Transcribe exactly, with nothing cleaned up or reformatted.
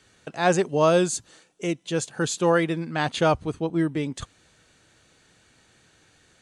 As it was, it just, her story didn't match up with what we were being told.